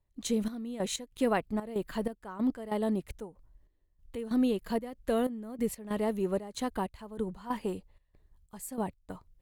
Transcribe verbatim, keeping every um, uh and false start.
जेव्हा मी अशक्य वाटणारं एखादं काम करायला निघतो, तेव्हा मी एखाद्या तळ न दिसणाऱ्या विवराच्या काठावर उभा आहे असं वाटतं.